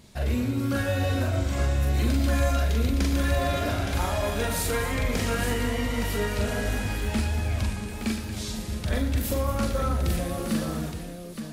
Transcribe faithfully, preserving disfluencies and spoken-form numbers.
Thank you for the